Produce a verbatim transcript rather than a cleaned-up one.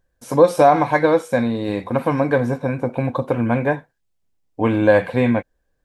بس بص، اهم حاجه بس يعني كنافه المانجا بالذات ان انت تكون مكتر المانجا والكريمه.